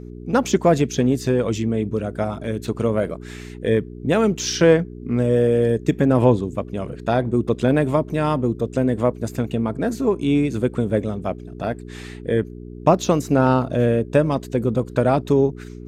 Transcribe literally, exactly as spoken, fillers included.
Na przykładzie pszenicy ozimej buraka cukrowego. Miałem trzy typy nawozów wapniowych, tak? Był to tlenek wapnia, był to tlenek wapnia z tlenkiem magnezu i zwykły węglan wapnia, tak? Patrząc na temat tego doktoratu,